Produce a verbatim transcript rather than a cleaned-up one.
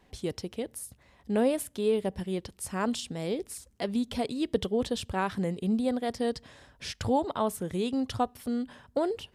Peer-Tickets, neues Gel repariert Zahnschmelz, wie K I bedrohte Sprachen in Indien rettet, Strom aus Regentropfen und